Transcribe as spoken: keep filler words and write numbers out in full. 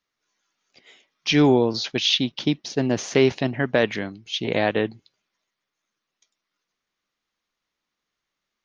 Jewels which she keeps in the safe in her bedroom, she added.